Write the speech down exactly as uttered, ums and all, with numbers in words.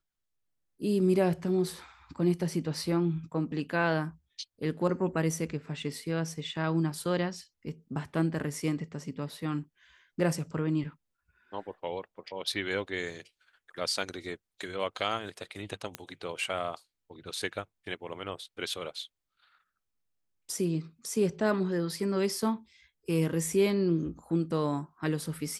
Y mira, estamos con esta situación complicada. El cuerpo parece que falleció hace ya unas horas. Es bastante reciente esta situación. Gracias por venir. No, por favor, por favor. Sí, veo que la sangre que, que veo acá en esta esquinita está un poquito ya, un poquito seca. Tiene por lo menos tres horas. Sí, sí, estábamos deduciendo eso. Eh, recién junto a los oficiales